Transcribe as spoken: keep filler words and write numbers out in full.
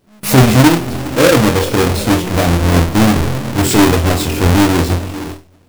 Seguir é uma das tradições que dá no Brasil, no seio das nossas famílias.